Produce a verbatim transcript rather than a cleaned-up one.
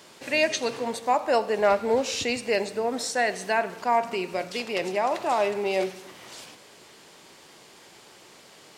Priekšlikums papildināt mūsu šīs dienas domas sēdes darba kārtību ar diviem jautājumiem.